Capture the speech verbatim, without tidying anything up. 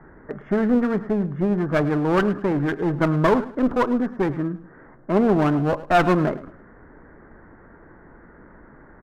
that choosing to receive Jesus as your Lord and Savior is the most important decision anyone will ever make.